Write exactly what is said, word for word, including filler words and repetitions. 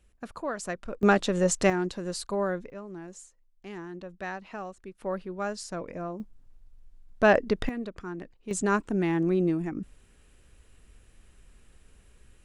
Of course, I put much of this down to the score of illness and of bad health before he was so ill. But depend upon it, he's not the man we knew him.